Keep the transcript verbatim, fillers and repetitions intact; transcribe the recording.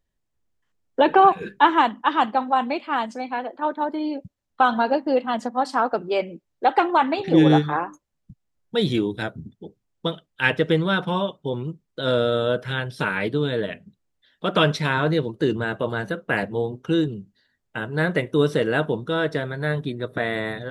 แล้วก็อาหารอาหารกลางวันไม่ทานใช่ไหมคะเท่าเท่าที่ฟังมาก็คือทานเฉพาะเช้ากับเย็นแล้วกลางวันไม่หิคือวเหรอคะไม่หิวครับบางอาจจะเป็นว่าเพราะผมเอ่อทานสายด้วยแหละเพราะตอนเช้าเนี่ยผมตื่นมาประมาณสักแปดโมงครึ่งอาบน้ำแต่งตัวเสร็จแล้วผมก็จะมานั่งกินกาแฟ